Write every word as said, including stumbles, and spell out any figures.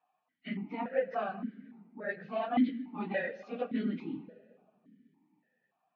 and separate songs were examined for their suitability.